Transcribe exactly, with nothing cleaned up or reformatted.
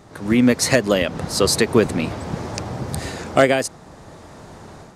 remix headlamp, so stick with me. Alright guys.